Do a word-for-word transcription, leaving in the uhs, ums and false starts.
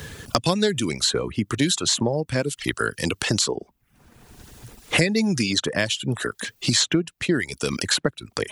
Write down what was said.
Upon their doing so, he produced a small pad of paper and a pencil. Handing these to Ashton-Kirk, he stood peering at them expectantly.